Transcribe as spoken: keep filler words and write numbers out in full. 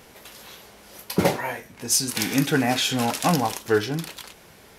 Alright, this is the international unlocked version.